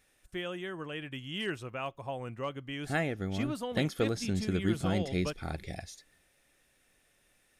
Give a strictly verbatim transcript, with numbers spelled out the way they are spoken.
failure related to years of alcohol and drug abuse. Hi, everyone. She was only Thanks for listening to the Refined Taste podcast.